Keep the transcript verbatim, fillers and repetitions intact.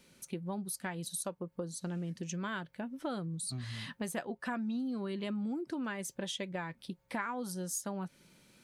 que vão buscar isso só por posicionamento de marca? Vamos. Uhum. Mas é, o caminho, ele é muito mais para chegar que causas são